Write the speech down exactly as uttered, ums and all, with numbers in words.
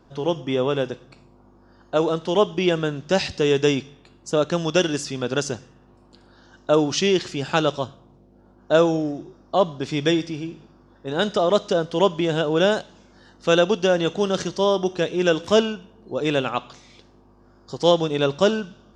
تربي ولدك أو أن تربي من تحت يديك، سواء كان مدرس في مدرسة أو شيخ في حلقة أو أب في بيته، إن أنت أردت أن تربي هؤلاء فلا بد أن يكون خطابك إلى القلب وإلى العقل، خطاب إلى القلب